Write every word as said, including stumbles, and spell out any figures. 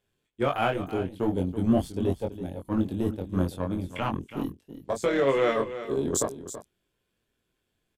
Jag är inte otrogen, du måste lita på mig. Jag kommer inte lita på mig så har vi ingen framtid. Vad säger uh, Josef?